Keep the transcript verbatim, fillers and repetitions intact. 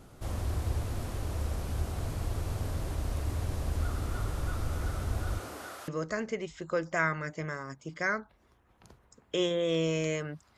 Avevo tante difficoltà a matematica e